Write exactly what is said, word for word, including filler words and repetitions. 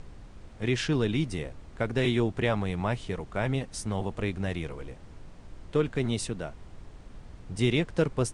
решила Лидия, когда ее упрямые махи руками снова проигнорировали. Только не сюда. Директор постоянно